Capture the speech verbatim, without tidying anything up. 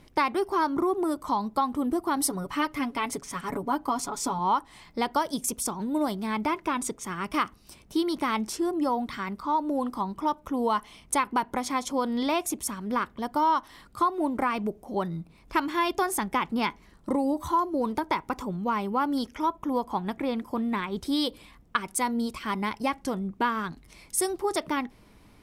แต่ด้วยความร่วมมือของกองทุนเพื่อความเสมอภาคทางการศึกษาหรือว่ากสศและก็อีกสิบสองหน่วยงานด้านการศึกษาค่ะที่มีการเชื่อมโยงฐานข้อมูลของครอบครัวจากบัตรประชาชนเลขสิบสามหลักแล้วก็ข้อมูลรายบุคคลทำให้ต้นสังกัดเนี่ยรู้ข้อมูลตั้งแต่ปฐมวัยว่ามีครอบครัวของนักเรียนคนไหนที่อาจจะมีฐานะยากจนบ้างซึ่งผู้จัดการ